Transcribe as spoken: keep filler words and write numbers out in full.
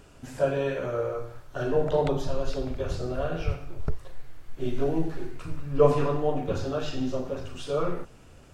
Il fallait euh, un long temps d'observation du personnage, et donc tout l'environnement du personnage s'est mis en place tout seul.